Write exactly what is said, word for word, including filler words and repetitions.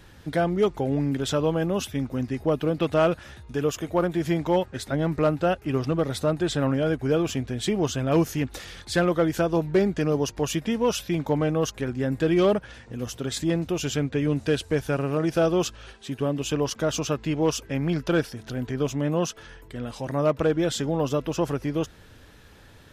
En cambio, con un ingresado menos, cincuenta y cuatro en total, de los que cuarenta y cinco están en planta y los nueve restantes en la unidad de cuidados intensivos en la U C I. Se han localizado veinte nuevos positivos, cinco menos que el día anterior, en los trescientos sesenta y uno test P C R realizados, situándose los casos activos en mil trece, treinta y dos menos que en la jornada previa, según los datos ofrecidos